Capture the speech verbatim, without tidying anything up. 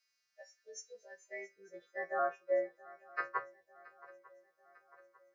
dass Christus als Weltenrichter darstellt.